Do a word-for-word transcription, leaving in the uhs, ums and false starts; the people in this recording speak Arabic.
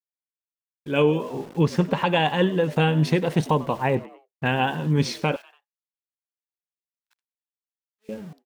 لو وصلت حاجة أقل فمش هيبقى في خضّة عادي، آآ مش فارقة.